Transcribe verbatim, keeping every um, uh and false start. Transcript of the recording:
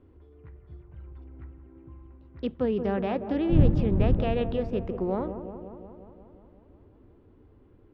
இப்போ இதோட துருவி வச்சிருந்த கேரட்டையும் சேர்த்துக்குவோம்.